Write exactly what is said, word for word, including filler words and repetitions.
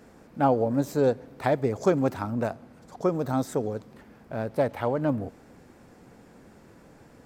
那我们是台北惠木堂的，惠木堂是我呃在台湾的母。